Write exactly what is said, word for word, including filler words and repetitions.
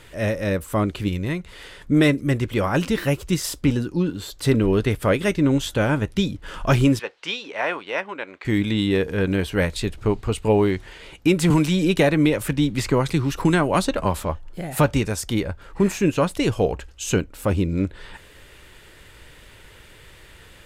af, af, for en kvinde. Ikke? Men, men det bliver jo aldrig rigtig spillet ud til noget. Det får ikke rigtig nogen større værdi. Og hendes værdi er jo, ja, hun er den kølige uh, Nurse Ratched på, på Sprogø. Indtil hun lige ikke er det mere, fordi vi skal jo også lige huske, hun er jo også et offer yeah. for det, der sker. Hun synes også, det er hårdt synd for hende.